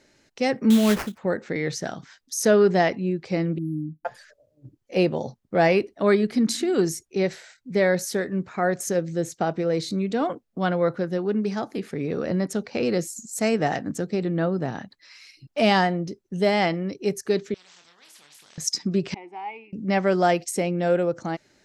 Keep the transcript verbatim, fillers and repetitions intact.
get more support for yourself so that you can be able, right? Or you can choose if there are certain parts of this population you don't want to work with that wouldn't be healthy for you. And it's okay to say that. And it's okay to know that. And then it's good for you to have a resource list, because I never liked saying no to a client